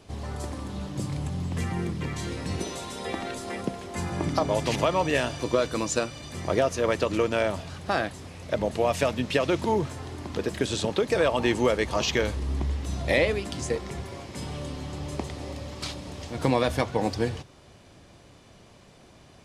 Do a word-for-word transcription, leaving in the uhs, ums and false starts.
Ah bah on tombe vraiment bien. Pourquoi? Comment ça? Regarde, c'est la voiture de l'honneur. Ah ouais. Eh ben on pourra faire d'une pierre deux coups. Peut-être que ce sont eux qui avaient rendez-vous avec Raschke. Eh oui, qui sait. Comment on va faire pour rentrer?